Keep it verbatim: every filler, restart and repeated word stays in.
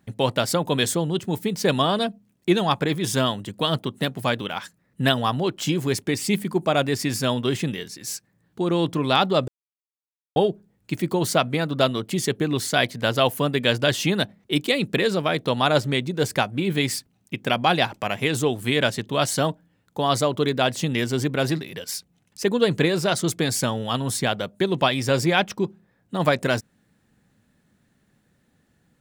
A importação começou no último fim de semana e não há previsão de quanto tempo vai durar. Não há motivo específico para a decisão dos chineses. Por outro lado, a ou que ficou sabendo da notícia pelo site das alfândegas da China e que a empresa vai tomar as medidas cabíveis e trabalhar para resolver a situação com as autoridades chinesas e brasileiras. Segundo a empresa, a suspensão anunciada pelo país asiático não vai trazer